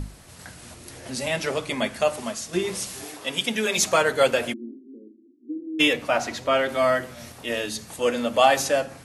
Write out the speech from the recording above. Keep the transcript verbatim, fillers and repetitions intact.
His hands are hooking my cuff with my sleeves, and he can do any spider guard that he wants. A classic spider guard is foot in the bicep,